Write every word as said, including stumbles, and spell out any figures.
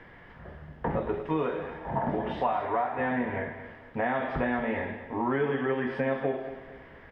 but the foot will slide right down in there. Now it's down in. Really, really simple.